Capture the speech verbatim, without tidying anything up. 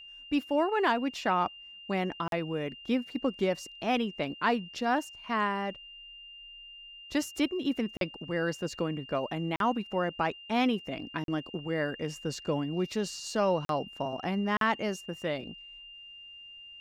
Before, when I would shop, when I would give people gifts, anything, I just had, just didn't even think, where is this going to go? And now before I buy anything, I'm like, where is this going? Which is so helpful. And that is the thing.